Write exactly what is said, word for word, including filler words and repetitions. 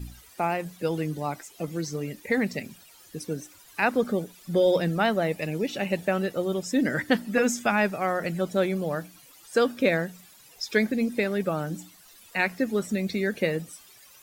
five building blocks of resilient parenting. This was applicable in my life, and I wish I had found it a little sooner. Those five are, and he'll tell you more, self-care, strengthening family bonds, active listening to your kids,